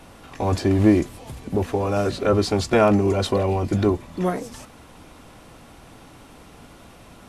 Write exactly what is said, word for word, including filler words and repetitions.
on T V. Before that, ever since then, I knew that's what I wanted to do. Right.